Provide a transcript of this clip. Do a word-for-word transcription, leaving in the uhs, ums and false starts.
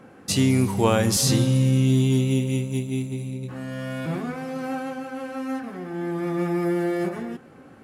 心欢喜。